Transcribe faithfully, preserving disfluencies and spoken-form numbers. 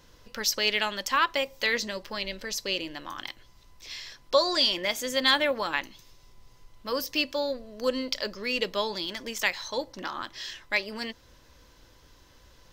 persuaded on the topic, there's no point in persuading them on it. Bullying, this is another one. Most people wouldn't agree to bullying, at least I hope not, right? You wouldn't